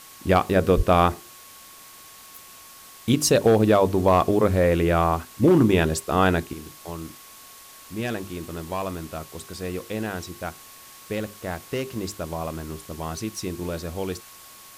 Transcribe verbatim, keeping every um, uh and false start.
Ja, ja tota, itseohjautuvaa urheilijaa mun mielestä ainakin on mielenkiintoinen valmentaa, koska se ei ole enää sitä pelkkää teknistä valmennusta, vaan sitten siinä tulee se holistinen